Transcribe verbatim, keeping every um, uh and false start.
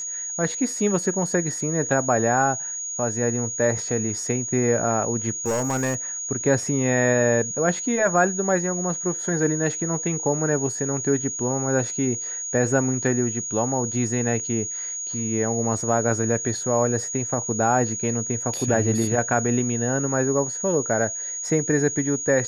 Eu acho que sim, você consegue sim, né, trabalhar, fazer ali um teste ali sem ter ah, o diploma, né? Porque assim, é, eu acho que é válido, mas em algumas profissões ali, né, acho que não tem como, né, você não ter o diploma, mas acho que pesa muito ali o diploma, ou dizem, né, que, que em algumas vagas ali a pessoa olha se tem faculdade, quem não tem faculdade Sim, ali já sim. acaba eliminando, mas igual você falou, cara, se a empresa pedir o teste